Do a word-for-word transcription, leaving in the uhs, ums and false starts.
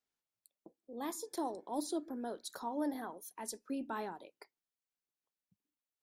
Lactitol also promotes colon health as a prebiotic.